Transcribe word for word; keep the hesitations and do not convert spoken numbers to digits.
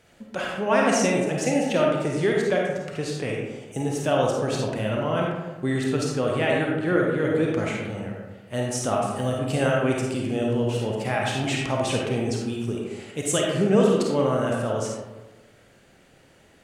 Why am I saying this? I'm saying this, John, because you're expected to participate in this fella's personal pantomime where you're supposed to go, yeah, you're you're you're a good pressure cleaner and stuff, and like we cannot wait to give you envelopes full of cash, and we should probably start doing this weekly. It's like, who knows what's going on in that fella's head?